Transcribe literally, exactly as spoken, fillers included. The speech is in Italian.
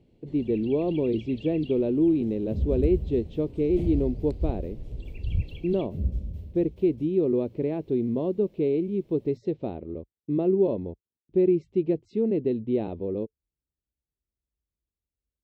dell'uomo esigendola lui nella sua legge ciò che egli non può fare? No, perché Dio lo ha creato in modo che egli potesse farlo, ma l'uomo, per istigazione del diavolo,